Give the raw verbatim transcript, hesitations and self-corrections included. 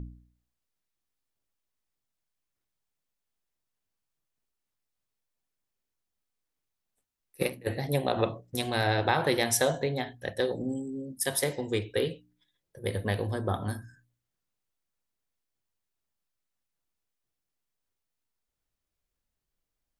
Ok, được đó. Nhưng mà nhưng mà báo thời gian sớm tí nha, tại tớ cũng sắp xếp công việc tí, tại vì đợt này cũng hơi bận á.